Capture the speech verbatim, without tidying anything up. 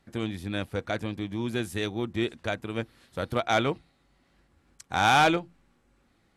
quatre-vingt-dix-neuf quatre-vingt-douze zéro deux quatre-vingts soixante-trois. Allô? Allô?